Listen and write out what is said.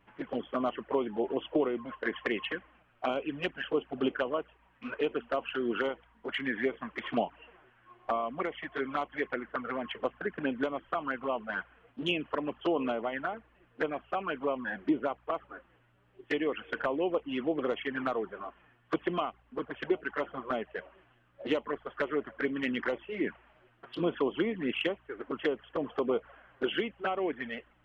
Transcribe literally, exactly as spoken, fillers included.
откликнулся на нашу просьбу о скорой и быстрой встрече, и мне пришлось публиковать это ставшее уже очень известным письмо. Мы рассчитываем на ответ Александра Ивановича Бастрыкина. Для нас самое главное не информационная война, для нас самое главное безопасность Сережи Соколова и его возвращение на родину. Фатима, вы по себе прекрасно знаете, я просто скажу это в применении к России, смысл жизни и счастья заключается в том, чтобы жить на родине